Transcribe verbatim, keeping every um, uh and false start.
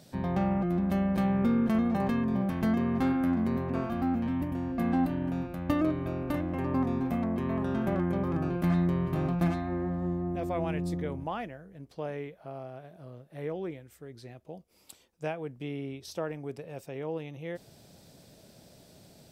Now, if I wanted to go minor and play uh, uh, Aeolian, for example, that would be starting with the F Aeolian here.